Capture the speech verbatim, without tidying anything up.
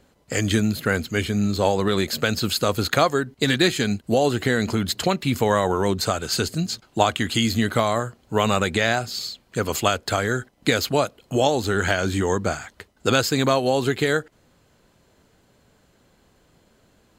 Engines, transmissions, all the really expensive stuff is covered. In addition, Walser Care includes twenty-four hour roadside assistance. Lock your keys in your car, run out of gas, you have a flat tire. Guess what? Walser has your back. The best thing about Walser Care?